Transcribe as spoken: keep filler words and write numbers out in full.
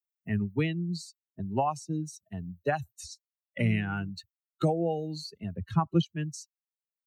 and wins and losses and deaths and goals and accomplishments.